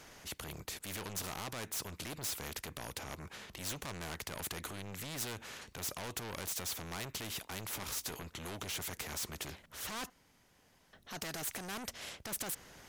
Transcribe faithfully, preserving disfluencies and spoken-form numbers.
bringt, wie wir unsere Arbeits- und Lebenswelt gebaut haben, die Supermärkte auf der grünen Wiese, das Auto als das vermeintlich einfachste und logische Verkehrsmittel. Fahrt hat er das genannt, dass das